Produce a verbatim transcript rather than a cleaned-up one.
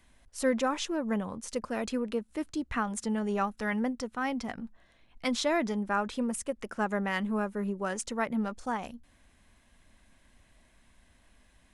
Sir Joshua Reynolds declared he would give fifty pounds to know the author and meant to find him, and Sheridan vowed he must get the clever man, whoever he was, to write him a play.